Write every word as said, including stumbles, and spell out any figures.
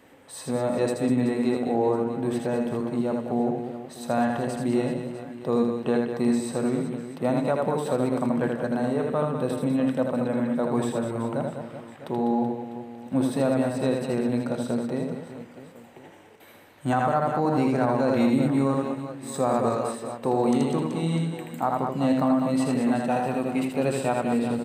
S B मिलेगी और दूसरा जो कि आपको साठ एस बी है। तो टेक दिस सर्वे यानी कि आपको सर्वे कंप्लीट करना है। ये पर दस मिनट का पंद्रह मिनट का कोई सर्वे होगा तो उससे आप यहाँ से अच्छे अर्निंग कर सकते हैं। यहाँ पर आपको दिख रहा होगा रिडीम योर स्वागत। तो ये जो कि आप अपने अकाउंट में इसे लेना चाहते हो तो किस तरह से आप ले सकते